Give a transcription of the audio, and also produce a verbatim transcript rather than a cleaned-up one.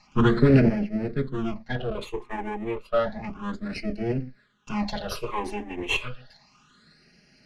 سرکان مجموعات گروه‌های و سخنرانی فرد ابراز نشده در جلسه حاضر نمی‌شود.